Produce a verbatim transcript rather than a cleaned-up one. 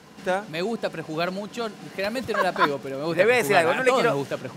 Me gusta prejugar mucho. Generalmente no la pego, pero me gusta. Debe decir algo. No le quiero... me gusta prejugar.